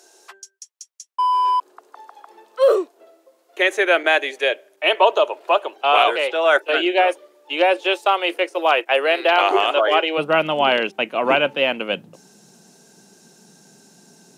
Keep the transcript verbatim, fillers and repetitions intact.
Can't say that I'm mad that he's dead. And both of them. Fuck them. Uh, wow, okay. Still our so you guys, you guys just saw me fix a light. I ran down uh-huh. and the body was running the wires, like uh, right at the end of it.